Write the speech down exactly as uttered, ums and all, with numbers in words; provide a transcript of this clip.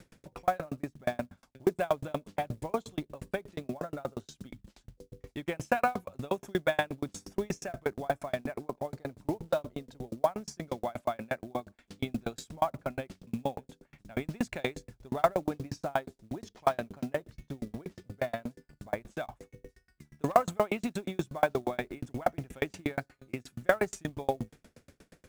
applied on this band without them adversely affecting one another's speed. You can set up those three bands with three separate Wi-Fi networks, or you can group them into one single Wi-Fi network in the Smart Connect mode. Now, in this case, the router will decide which client connects to which band by itself. The router is very easy to use, by the way. Its web interface here is very simple,